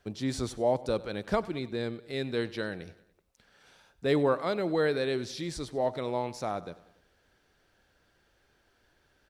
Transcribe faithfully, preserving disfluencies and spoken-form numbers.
when Jesus walked up and accompanied them in their journey. They were unaware that it was Jesus walking alongside them.